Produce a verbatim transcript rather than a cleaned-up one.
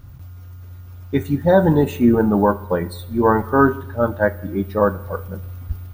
If you have an issue in the workplace, you are encouraged to contact the H R department.